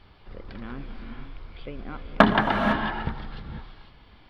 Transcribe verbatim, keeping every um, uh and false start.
but you know, clean it up.